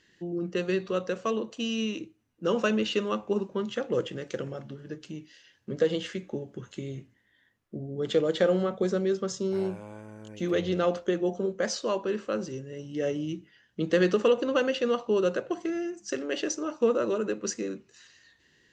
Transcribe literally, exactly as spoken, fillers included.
O interventor até falou que não vai mexer no acordo com o Ancelotti, né? Que era uma dúvida que muita gente ficou, porque o Ancelotti era uma coisa mesmo assim ah, que entendi. O Edinaldo pegou como pessoal para ele fazer, né? E aí o interventor falou que não vai mexer no acordo, até porque se ele mexesse no acordo agora, depois que ele